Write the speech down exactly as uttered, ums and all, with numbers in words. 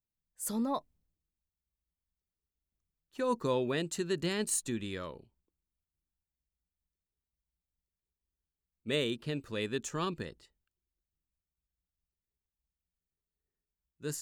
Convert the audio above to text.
その Kyoko went to the dance studio. May can play the trumpet. The